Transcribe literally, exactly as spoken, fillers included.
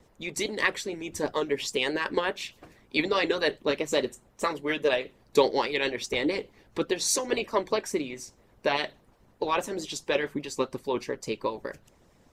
you didn't actually need to understand that much, even though I know that, like I said, it sounds weird that I don't want you to understand it, but there's so many complexities that a lot of times it's just better if we just let the flowchart take over.